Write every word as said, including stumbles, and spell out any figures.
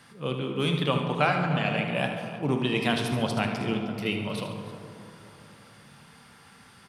Och då, då är inte de på skärmen med längre. Och då blir det kanske småsnack runt omkring och så.